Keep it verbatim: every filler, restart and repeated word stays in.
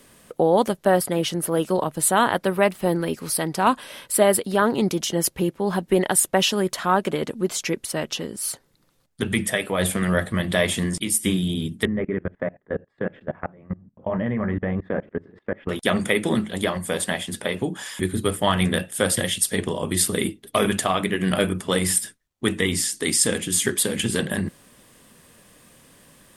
Or, the First Nations legal officer at the Redfern Legal Centre, says young Indigenous people have been especially targeted with strip searches. The big takeaways from the recommendations is the, the negative effect that searches are having on anyone who's being searched, but especially young people and young First Nations people, because we're finding that First Nations people are obviously over-targeted and over-policed with these, these searches, strip searches and, and